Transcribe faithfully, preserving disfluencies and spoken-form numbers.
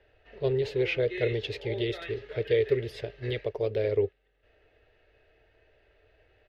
Он не совершает кармических действий, хотя и трудится, не покладая рук.